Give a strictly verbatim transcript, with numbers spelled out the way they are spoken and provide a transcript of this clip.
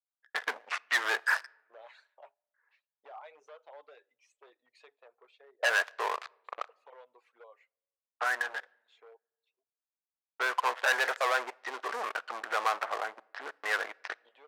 Gibi. Ya aynı zaten o da ikisi de yüksek tempo şey ya. Evet doğru. For on the floor. Aynen öyle. Show. Böyle konserlere falan gittiniz oluyor mu? Yakın bir zamanda falan gittiniz mi ya da gittiniz? Gidiyor.